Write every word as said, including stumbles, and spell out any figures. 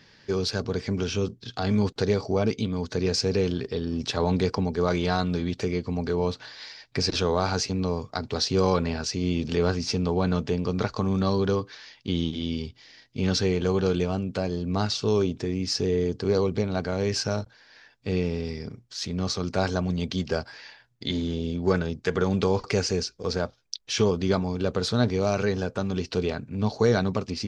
O sea, por ejemplo, yo a mí me gustaría jugar y me gustaría ser el, el chabón que es como que va guiando y viste que como que vos, qué sé yo, vas haciendo actuaciones, así le vas diciendo, bueno, te encontrás con un ogro y, y no sé, el ogro levanta el mazo y te dice, te voy a golpear en la cabeza eh, si no soltás la muñequita. Y bueno, y te pregunto vos qué haces. O sea, yo, digamos, la persona que va relatando la historia, no juega, no participa.